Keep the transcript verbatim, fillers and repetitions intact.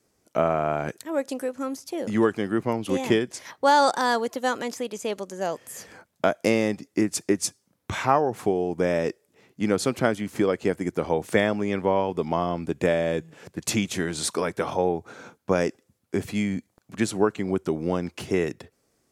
Uh, I worked in group homes, too. You worked in group homes yeah. with kids? Well, uh, with developmentally disabled adults. Uh, and it's it's powerful that, you know, sometimes you feel like you have to get the whole family involved, the mom, the dad, the teachers, like the whole. But if you just working with the one kid,